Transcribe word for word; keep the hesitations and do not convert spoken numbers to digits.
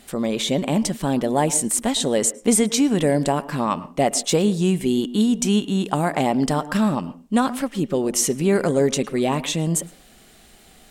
information and to find a licensed specialist, visit Juvederm dot com. That's J U V E D E R M dot com. Not for people with severe allergic reactions,